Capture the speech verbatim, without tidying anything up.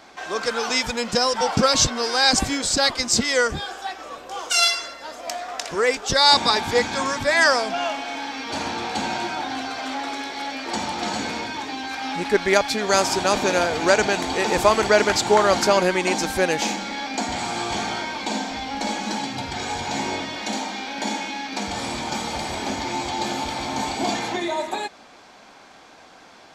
Looking to leave an indelible impression in the last few seconds here. Great job by Victor Rivera. He could be up two rounds to nothing. Uh, Redmond, if I'm in Redmond's corner, I'm telling him he needs a finish.